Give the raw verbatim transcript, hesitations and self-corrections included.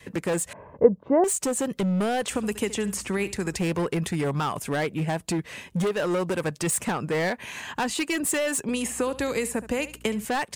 because it just doesn't emerge from the kitchen straight to the table into your mouth, right? You have to give it a little bit of a discount there. Uh, Shigen says, mi soto is a pick. In fact,